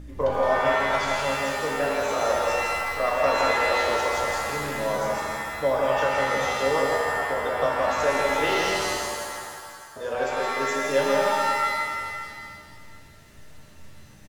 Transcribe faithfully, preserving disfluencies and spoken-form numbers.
e promovem acionamento organizadas para fazer as ações criminosas. Bom, a gente já conversou, comentando uma série de vezes a respeito desse tema.